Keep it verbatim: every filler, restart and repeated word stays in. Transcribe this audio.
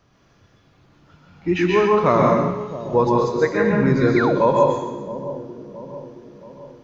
Kishore Khan was the second Vizier of